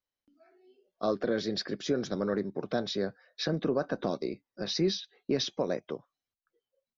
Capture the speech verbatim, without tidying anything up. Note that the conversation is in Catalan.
Altres inscripcions de menor importància s'han trobat a Todi, Assís i Spoleto.